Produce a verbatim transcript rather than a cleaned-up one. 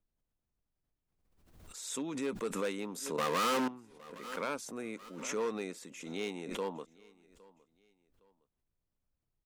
Судя по твоим словам, прекрасные ученые сочинения Тома